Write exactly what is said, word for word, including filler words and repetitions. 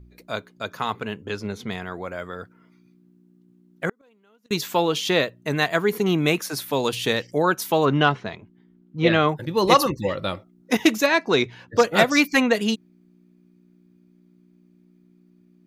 a, a competent businessman or whatever, everybody knows that he's full of shit and that everything he makes is full of shit or it's full of nothing. You yeah. know, and people love him for it, though. Exactly. It's but nuts. Everything that he